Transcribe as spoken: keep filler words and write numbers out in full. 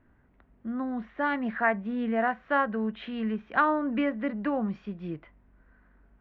Ну, сами ходили, рассаду учились, а он бездарь дома сидит.